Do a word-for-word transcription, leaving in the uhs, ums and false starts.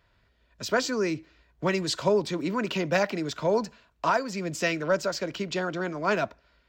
Especially when he was cold, too. Even when he came back and he was cold, I was even saying the Red Sox got to keep Jarren Duran in the lineup